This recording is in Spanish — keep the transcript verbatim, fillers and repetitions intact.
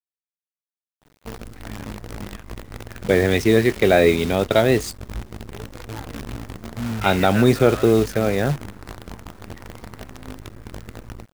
Pues me quiere decir que la adivinó otra vez. Anda muy suertudo usted hoy, ¿eh?